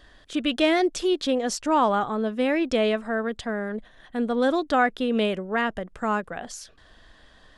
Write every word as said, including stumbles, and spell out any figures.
She began teaching Estralla on the very day of her return, and the little darky made rapid progress.